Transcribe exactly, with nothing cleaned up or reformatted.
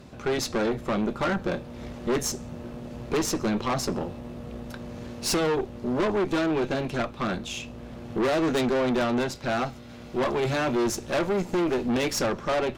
pre-spray from the carpet. It's basically impossible. So what we've done with N CAP Punch, rather than going down this path, what we have is everything that makes our product